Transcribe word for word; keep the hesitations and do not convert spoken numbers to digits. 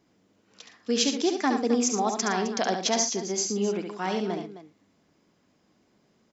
We should give companies more time to adjust to this new requirement.